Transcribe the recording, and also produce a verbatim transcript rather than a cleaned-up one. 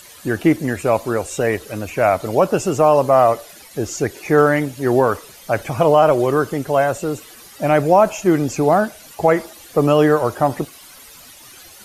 you're keeping yourself real safe in the shop. And what this is all about is securing your work. I've taught a lot of woodworking classes, and I've watched students who aren't quite familiar or comfortable